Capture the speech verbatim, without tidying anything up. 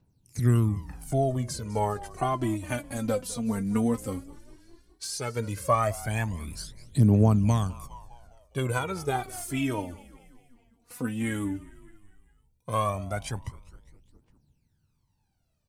through four weeks in March, probably ha- end up somewhere north of seventy-five families in one month. Dude, how does that feel for you? Um, that you're